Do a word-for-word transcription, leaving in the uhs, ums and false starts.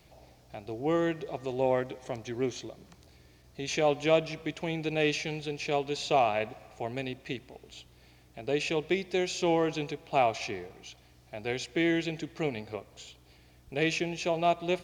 And the word of the Lord from Jerusalem. He shall judge between the nations and shall decide for many peoples. And they shall beat their swords into plowshares, and their spears into pruning hooks. Nation shall not lift